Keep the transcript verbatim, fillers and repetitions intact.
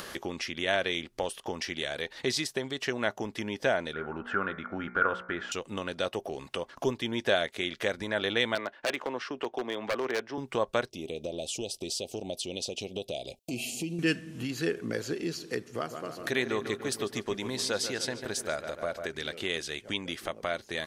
conciliare il post-conciliare. Esiste invece una continuità nell'evoluzione di cui però spesso non è dato conto, continuità che il cardinale Lehmann ha riconosciuto come un valore aggiunto a partire dalla sua stessa formazione sacerdotale. Credo che questo tipo di messa sia sempre stata parte della Chiesa e quindi fa parte